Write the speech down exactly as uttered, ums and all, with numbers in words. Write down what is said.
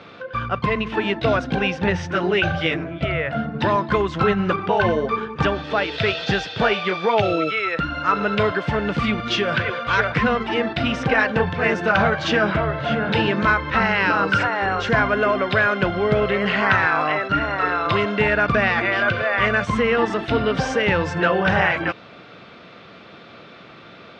A penny for your thoughts, please, Mister Lincoln. Yeah. Broncos win the bowl. Don't fight fate, just play your role. Yeah. I'm a nurgle from the future. future. I come in peace, got no plans to hurt ya. Hurt Me and my pals, my pals travel all around the world and how. And how. Wind at our back, at our back, and our sails are full of sails, no hack.